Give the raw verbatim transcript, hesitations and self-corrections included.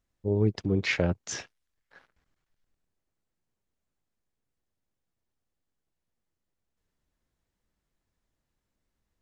Muito, muito chato.